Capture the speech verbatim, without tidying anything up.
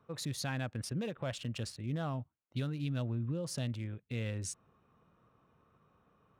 Folks who sign up and submit a question, just so you know, the only email we will send you is